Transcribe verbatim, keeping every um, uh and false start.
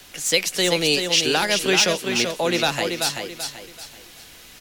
Sechster Juni, Schlagerfrühschoppen mit Oliver Heid.